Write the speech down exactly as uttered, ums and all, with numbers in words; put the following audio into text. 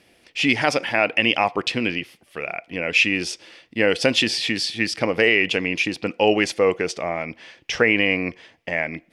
she hasn't had any opportunity for that. You know, she's, you know, since she's, she's, she's come of age, I mean, she's been always focused on training and